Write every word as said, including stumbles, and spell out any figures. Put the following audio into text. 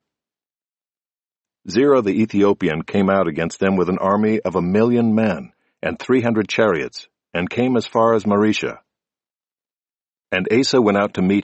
Zerah the Ethiopian came out against them with an army of a million men and three hundred chariots, and came as far as Mareshah. And Asa went out to meet